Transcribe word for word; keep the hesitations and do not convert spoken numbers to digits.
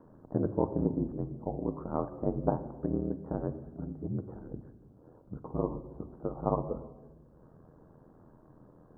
Ten o'clock in the evening, all the crowd came back, bringing the carriage, and in the carriage, the clothes of Sir Halvard.